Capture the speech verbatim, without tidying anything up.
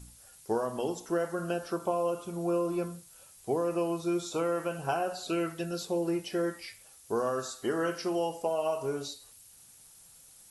For our most reverend Metropolitan William, for those who serve and have served in this holy church, for our spiritual fathers,